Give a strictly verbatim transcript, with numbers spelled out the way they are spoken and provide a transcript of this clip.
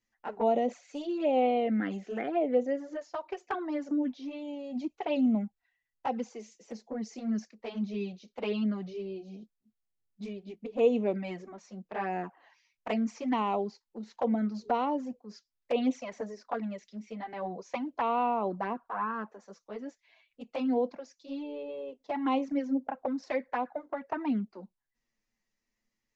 Agora, se é mais leve, às vezes é só questão mesmo de, de treino. Sabe esses, esses cursinhos que tem de, de treino, de, de, de behavior mesmo, assim, para para ensinar os, os comandos básicos. Tem, assim, essas escolinhas que ensinam, né, o sentar, o dar a pata, essas coisas, e tem outros que, que é mais mesmo para consertar comportamento.